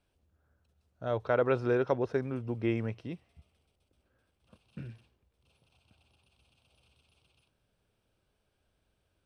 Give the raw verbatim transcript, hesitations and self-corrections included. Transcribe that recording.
Ah, o cara brasileiro acabou saindo do game aqui.